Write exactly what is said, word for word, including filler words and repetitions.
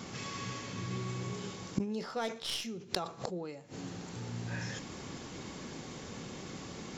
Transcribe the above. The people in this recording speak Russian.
Не хочу такое.